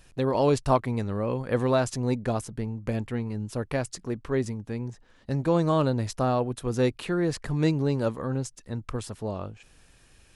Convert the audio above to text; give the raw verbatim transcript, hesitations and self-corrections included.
They were always talking in the row, everlastingly gossiping, bantering, and sarcastically praising things, and going on in a style which was a curious commingling of earnest and persiflage.